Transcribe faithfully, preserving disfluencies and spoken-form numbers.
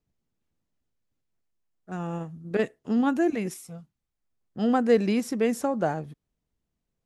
Ah, be- uma delícia. Uma delícia e bem saudável.